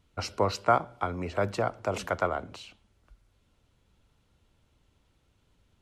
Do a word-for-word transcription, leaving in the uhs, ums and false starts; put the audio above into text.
Resposta al missatge dels catalans.